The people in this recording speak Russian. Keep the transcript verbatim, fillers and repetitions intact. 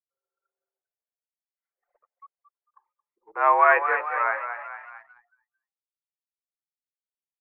Давай, дерзай.